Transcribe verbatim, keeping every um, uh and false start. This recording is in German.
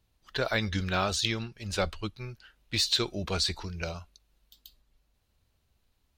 ein Gymnasium in Saarbrücken bis zur Obersekunda.